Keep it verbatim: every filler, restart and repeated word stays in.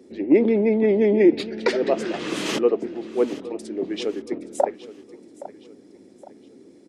It never stops. A lot of people, when it comes to innovation, they think it's like